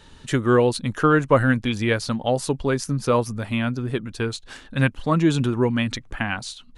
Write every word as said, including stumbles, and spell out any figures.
Two girls, encouraged by her enthusiasm, also place themselves in the hands of the hypnotist, and it plunges into the romantic past.